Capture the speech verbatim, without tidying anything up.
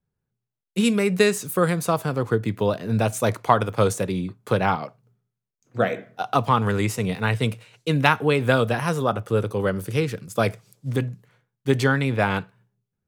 he made this for himself and other queer people, and that's like part of the post that he put out. Right. Uh, upon releasing it. And I think in that way, though, that has a lot of political ramifications. Like the the journey that